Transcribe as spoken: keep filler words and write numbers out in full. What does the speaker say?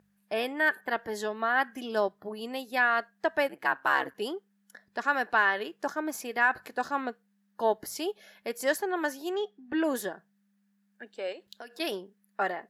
ένα τραπεζομάντιλο που είναι για τα παιδικά πάρτι. Το είχαμε πάρει, το είχαμε σιράπ και το είχαμε κόψει έτσι ώστε να μας γίνει μπλούζα. Οκ. Okay. Οκ. Okay. Ωραία.